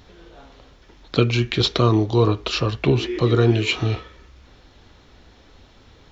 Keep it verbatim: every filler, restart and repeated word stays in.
таджикистан город шартуз пограничный